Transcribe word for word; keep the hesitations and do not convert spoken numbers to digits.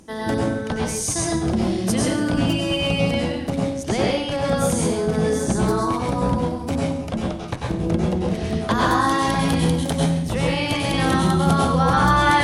Listen to years, Lagos in the zone. I'm dreaming of a while.